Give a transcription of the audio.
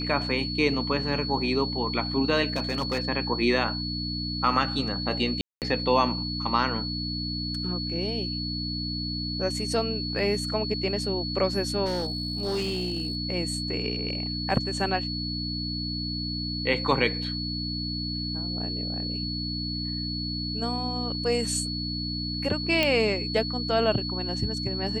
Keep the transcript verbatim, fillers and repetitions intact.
café es que no puede ser recogido por... La fruta del café no puede ser recogida a máquina, o sea, tiene, tiene que ser todo a, a mano. Ok. O sea, sí son, es como que tiene su proceso muy, este, artesanal. Es correcto. Ah, vale, vale. No, pues, creo que ya con todas las recomendaciones que me has hecho,